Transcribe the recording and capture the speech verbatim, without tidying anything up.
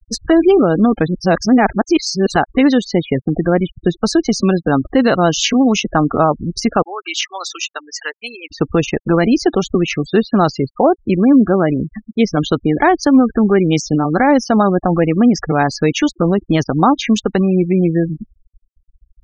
Справедливо, но за акционер мотивируется. Ты ведешь себя честно, ты говоришь, то есть, по сути, если мы разберем, ты чему учит там психологии, чему нас учат там на терапии и все прочее. Говорите то, что вы чувствуете. У нас есть код, и мы им говорим. Если нам что-то не нравится, мы об этом говорим. Если нам нравится, мы об этом говорим. Мы не скрываем свои чувства, мы их не замалчиваем, чтобы они не были